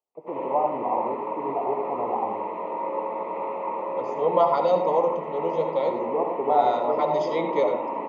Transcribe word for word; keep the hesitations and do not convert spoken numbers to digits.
فاكر أنواع العربيات الصيني لأ لسه ما عندي. بس هم حاليًا طوّروا التكنولوجيا بتاعتهم، بالضبط بقى ما ما حدش ينكر